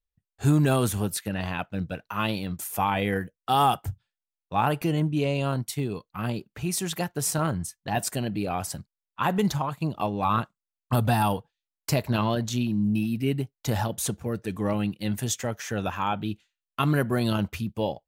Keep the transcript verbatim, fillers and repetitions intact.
who knows what's going to happen, but I am fired up. A lot of good N B A on too. I Pacers got the Suns. That's going to be awesome. I've been talking a lot about technology needed to help support the growing infrastructure of the hobby. I'm going to bring on people